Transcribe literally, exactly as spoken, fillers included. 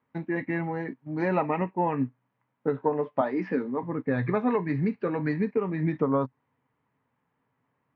tiene que ir muy, muy de la mano con, pues, con los países, ¿no? Porque aquí pasa lo mismito, lo mismito, lo mismito. Los,